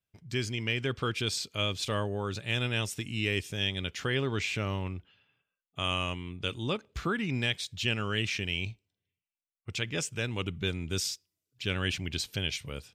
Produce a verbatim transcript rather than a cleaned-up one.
Disney made their purchase of Star Wars and announced the E A thing, and a trailer was shown um, that looked pretty next generation-y, which I guess then would have been this generation we just finished with.